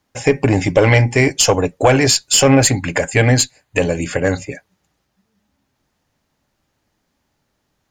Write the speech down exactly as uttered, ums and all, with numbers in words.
hace principalmente sobre cuáles son las implicaciones de la diferencia.